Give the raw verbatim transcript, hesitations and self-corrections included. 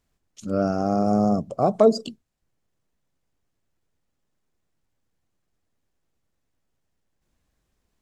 Ah, rapaz, que-